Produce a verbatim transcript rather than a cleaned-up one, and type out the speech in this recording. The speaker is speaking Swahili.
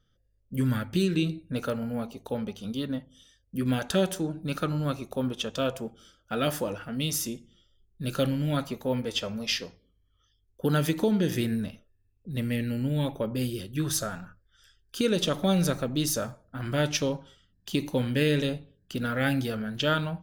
Jumapili nikanunua kikombe kingine, Jumatatu nikanunua kikombe cha tatu, alafu Alhamisi nikanunua kikombe cha mwisho. Kuna vikombe vinne nimenunua kwa bei ya juu sana. Kile cha kwanza kabisa ambacho kiko mbele kina rangi ya manjano